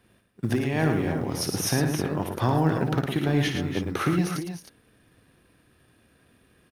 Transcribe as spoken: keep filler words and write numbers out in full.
The area was a center of power and population in prehistoric